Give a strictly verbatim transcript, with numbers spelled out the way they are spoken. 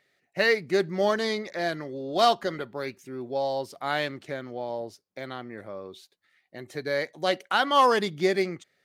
Hey, good morning and welcome to Breakthrough Walls. I am Ken Walls and I'm your host. And today, like, I'm already getting